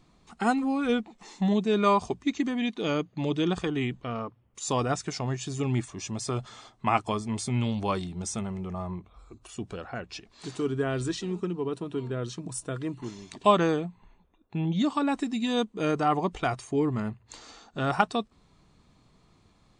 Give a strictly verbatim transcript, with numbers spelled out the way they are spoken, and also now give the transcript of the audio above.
انواع مدل‌ها، خب یکی ببینید مدل خیلی ساده است که شما یه چیزی رو میفروشید، مثل مغازه، مثل نونوایی، مثل نمیدونم سوپر، هر چی تولید ارزشی می‌کنی، بابت اون تولید ارزش مستقیم پول می‌گیری. آره. یه حالت دیگه در واقع پلتفرمه. حتی